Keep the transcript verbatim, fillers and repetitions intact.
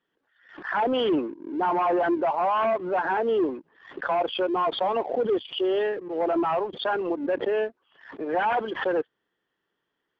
همین نماینده ها و همین کارشناسان خودش که به قول معروف چند مدت قبل فرست